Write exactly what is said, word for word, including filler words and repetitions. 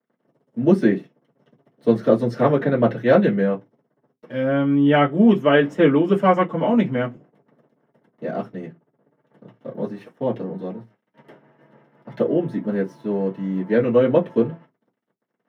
Muss ich. Sonst ka sonst haben wir keine Materialien mehr. Ähm, ja gut, weil Zellulosefasern kommen auch nicht mehr. Ja, ach nee. Da muss ich sofort und so alles. Ach, da oben sieht man jetzt so die. Wir haben eine neue Mod drin.